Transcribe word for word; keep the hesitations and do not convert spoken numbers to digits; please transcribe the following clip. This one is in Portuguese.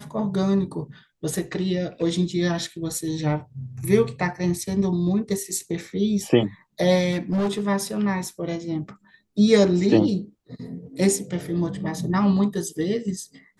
orgânico. Você cria, hoje em dia, acho que você já viu que está crescendo muito esses perfis Sim, é, motivacionais, por exemplo. E sim, ali, esse perfil motivacional, muitas vezes,